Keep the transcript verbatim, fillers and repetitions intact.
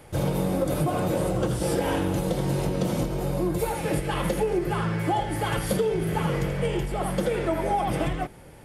Weapons not food, not homes, not shoes, not needs, just feed the war.